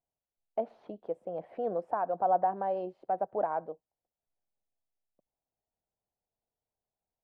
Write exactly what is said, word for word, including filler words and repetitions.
É chique, assim, é fino, sabe? É um paladar mais, mais apurado.